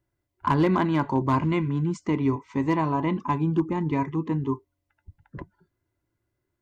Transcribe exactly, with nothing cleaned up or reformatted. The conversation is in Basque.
Alemaniako Barne Ministerio Federalaren agindupean jarduten du.